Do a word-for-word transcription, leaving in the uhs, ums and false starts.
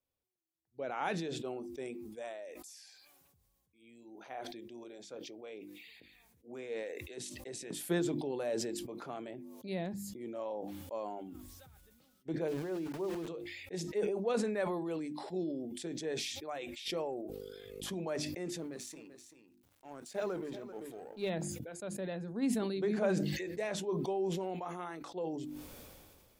But I just don't think that you have to do it in such a way where it's it's as physical as it's becoming. Yes. You know, um, because really, what was it's, it, it wasn't never really cool to just like show too much intimacy on television before. Yes, that's what I said as recently. Because we, that's what goes on behind closed